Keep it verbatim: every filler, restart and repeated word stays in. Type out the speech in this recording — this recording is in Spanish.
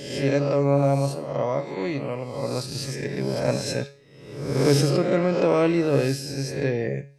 y luego vamos a trabajo y no a lo mejor las cosas que te gustan hacer. Pues es totalmente válido, es este